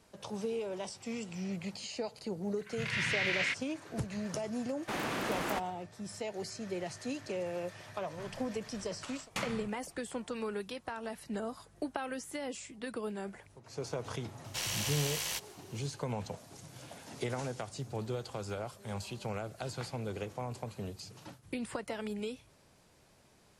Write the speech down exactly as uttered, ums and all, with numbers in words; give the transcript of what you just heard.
Trouver l'astuce du, du t-shirt qui est rouloté, qui sert d'élastique, ou du bas nylon qui, enfin, qui sert aussi d'élastique. Euh, voilà, on trouve des petites astuces. Les masques sont homologués par l'AFNOR ou par le C H U de Grenoble. Il faut que ça soit pris du nez jusqu'au menton. Et là, on est parti pour deux à trois heures. Et ensuite, on lave à soixante degrés pendant trente minutes. Une fois terminé,